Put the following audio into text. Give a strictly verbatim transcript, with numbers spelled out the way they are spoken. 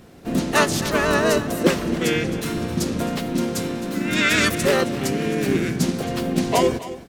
and strengthened me, lifted me. Oh.